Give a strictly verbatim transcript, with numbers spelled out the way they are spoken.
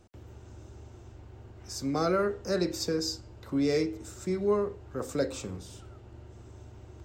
Smaller ellipses create fewer reflections.